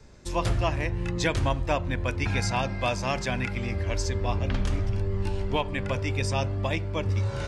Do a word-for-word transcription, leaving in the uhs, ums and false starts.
उस वक्त का है जब ममता अपने पति के साथ बाजार जाने के लिए घर से बाहर निकली थी। वो अपने पति के साथ बाइक पर थी।